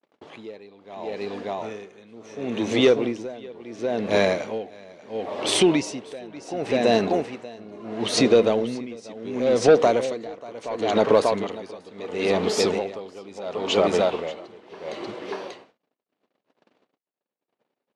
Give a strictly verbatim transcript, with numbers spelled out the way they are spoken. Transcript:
que era ilegal, que era ilegal uh, no fundo, viabilizando, viabilizando uh, ou, ou solicitando, convidando, convidando o cidadão, o município, a voltar a falhar, a falhar na próxima revisão do P D M, se volta a legalizar ou legalizar o